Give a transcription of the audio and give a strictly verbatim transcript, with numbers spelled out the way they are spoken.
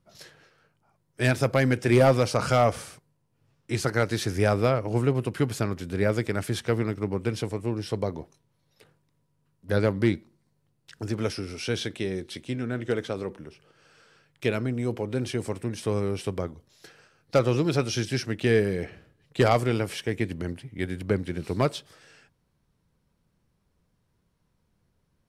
εάν θα πάει με τριάδα στα χαφ ή θα κρατήσει διάδα. Εγώ βλέπω το πιο πιθανό την τριάδα και να αφήσει κάποιον Νεκρομποντέν σε Φορτούνη στον πάγκο. Δηλαδή να μπει δίπλα στου Ζωσέσε και Τσικίνιο να είναι και ο Αλεξανδρόπουλος. Και να μείνει ο Ποντένς ή ο Φορτούνης στο, στον πάγκο. Θα το δούμε, θα το συζητήσουμε και, και αύριο, αλλά φυσικά και την Πέμπτη, γιατί την Πέμπτη είναι το μάτς.